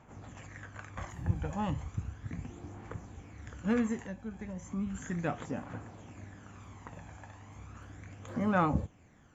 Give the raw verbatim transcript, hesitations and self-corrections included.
Budak kan. Habis aku tengok sini sedap siap. You know.